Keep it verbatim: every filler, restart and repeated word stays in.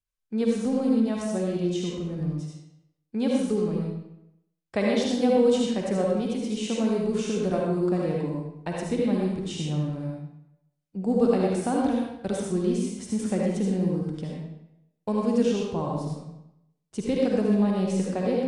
Не вздумай меня в своей речи упомянуть. Не вздумай. Конечно, я бы очень хотел отметить еще мою бывшую дорогую коллегу, а теперь мою подчиненную. Губы Александра расплылись в снисходительной улыбке. Он выдержал паузу. Теперь, когда внимание всех коллег